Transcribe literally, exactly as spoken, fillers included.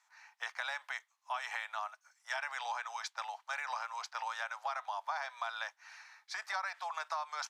Ehkä lempiaiheinaan järvilohen uistelu, merilohen uistelu on jäänyt varmaan vähemmälle. Sitten Jari tunnetaan myös